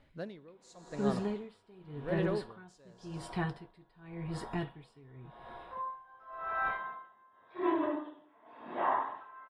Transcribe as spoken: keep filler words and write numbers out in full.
Then he wrote something on it. It was later stated that it was Krasniki's tactic to tire his adversary.